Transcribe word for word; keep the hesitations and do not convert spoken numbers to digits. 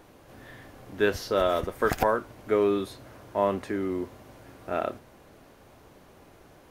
This uh, the first part goes on to uh,